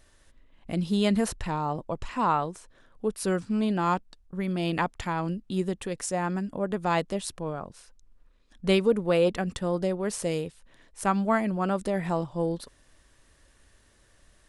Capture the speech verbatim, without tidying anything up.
and he and his pal or pals would certainly not remain uptown either to examine or divide their spoils. They would wait until they were safe, somewhere in one of their hellholes